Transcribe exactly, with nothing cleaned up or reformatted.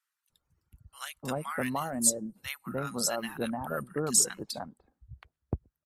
Like the, like Marinids, the Marinids, they were, they of, were Zenata of Zenata Berber descent. descent.